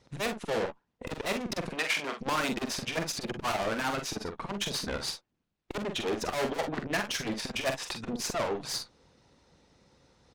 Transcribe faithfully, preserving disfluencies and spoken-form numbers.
Therefore, if any definition of mind is suggested by our analysis of consciousness, images are what would naturally suggest to themselves.